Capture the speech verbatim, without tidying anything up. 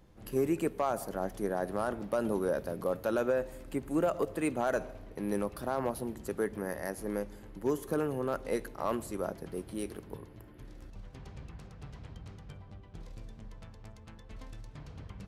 खेरी के पास राष्ट्रीय राजमार्ग बंद हो गया था। गौरतलब है कि पूरा उत्तरी भारत इन दिनों खराब मौसम की चपेट में है। ऐसे में भूस्खलन होना एक आम सी बात है। देखिए एक रिपोर्ट।